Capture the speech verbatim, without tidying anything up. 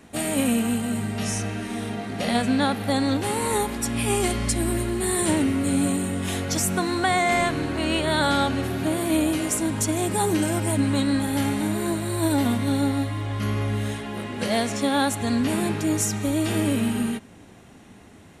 There's nothing left here to remind me, just the memory of your face. So take a look at me now. There's just an empty space.